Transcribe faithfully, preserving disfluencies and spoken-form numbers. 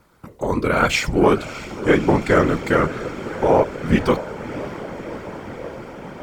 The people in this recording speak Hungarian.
András volt jegybankelnökkel a vita